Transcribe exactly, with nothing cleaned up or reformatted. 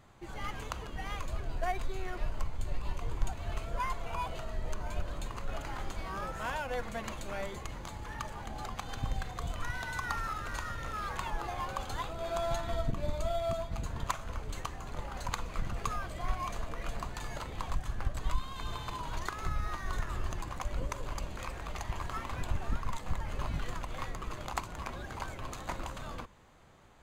Thank you. Smile, everybody's way.